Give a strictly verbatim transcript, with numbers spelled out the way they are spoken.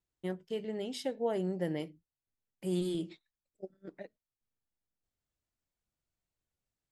que ele nem chegou ainda, né? E